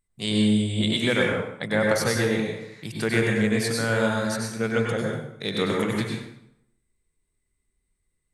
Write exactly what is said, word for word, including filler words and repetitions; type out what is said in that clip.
Y, y claro, acá pasa que historia también es una asignatura troncal, eh, todos los colegios.